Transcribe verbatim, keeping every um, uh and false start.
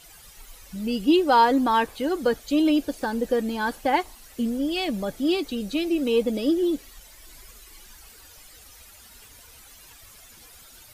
मिगी वालमार्ट च बच्चें लेई पसंद करने आस्तै इन्नियें मतियें चीजें दी मेद नेईं ही।